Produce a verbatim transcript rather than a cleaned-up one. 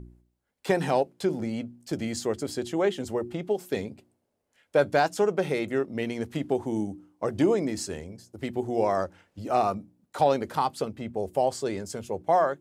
can help to lead to these sorts of situations where people think that that sort of behavior, meaning the people who are doing these things, the people who are um, calling the cops on people falsely in Central Park,